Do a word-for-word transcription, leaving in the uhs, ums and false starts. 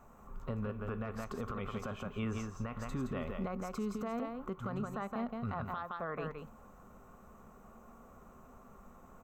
And the, the next information session is next Tuesday. Next Tuesday, the twenty-second, at five thirty.